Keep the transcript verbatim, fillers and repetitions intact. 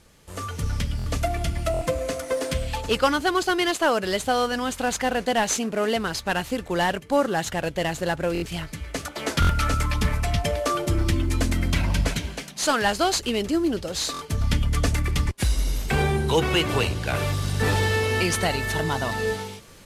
Y conocemos también hasta ahora el estado de nuestras carreteras sin problemas para circular por las carreteras de la provincia. Son las dos y veintiún minutos. COPE Cuenca. Estar informado.